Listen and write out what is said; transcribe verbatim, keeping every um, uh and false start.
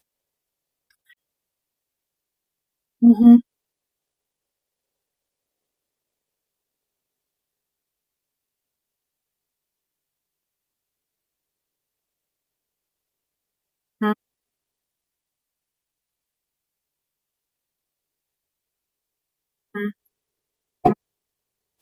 Mhm. Hm. Hm.